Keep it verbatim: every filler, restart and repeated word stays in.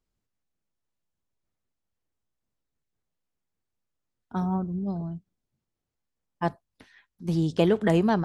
Ờ đúng rồi. Thật, thì cái lúc đấy mà